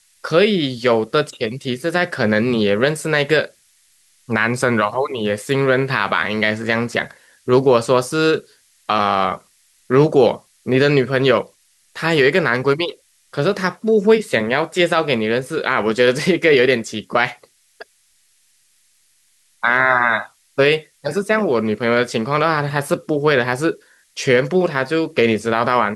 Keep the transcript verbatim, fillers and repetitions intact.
可以有的前提是在可能你也认识那个男生，然后你也信任他吧，应该是这样讲。如果说是呃，如果你的女朋友她有一个男闺蜜，可是她不会想要介绍给你认识啊，我觉得这个有点奇怪啊。对，可是像我女朋友的情况的话，她是不会的，她是全部她就给你知道到完